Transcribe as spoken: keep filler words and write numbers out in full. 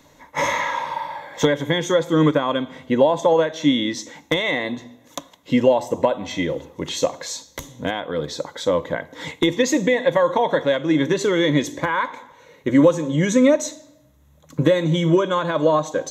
So we have to finish the rest of the room without him. He lost all that cheese, and he lost the button shield, which sucks. That really sucks. Okay. If this had been, if I recall correctly, I believe if this had been his pack, if he wasn't using it, then he would not have lost it.